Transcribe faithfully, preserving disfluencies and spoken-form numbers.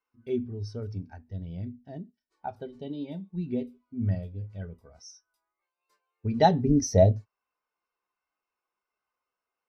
April thirteenth at ten A M and after ten A M we get Meg Heracross. With that being said,